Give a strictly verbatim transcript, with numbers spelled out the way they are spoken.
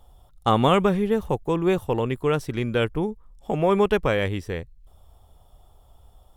আমাৰ বাহিৰে সকলোৱে সলনি কৰা চিলিণ্ডাৰটো সময়মতে পাই আহিছে।